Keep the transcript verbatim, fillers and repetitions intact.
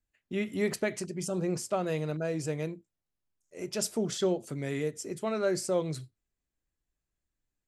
You you expect it to be something stunning and amazing, and it just falls short for me. It's it's one of those songs